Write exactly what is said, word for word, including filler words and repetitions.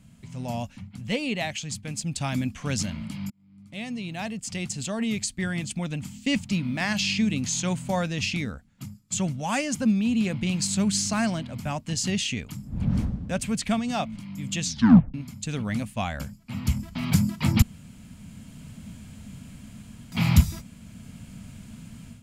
the law, they'd actually spend some time in prison. And the United States has already experienced more than fifty mass shootings so far this year. So why is the media being so silent about this issue? That's what's coming up. You've just tuned to the Ring of Fire.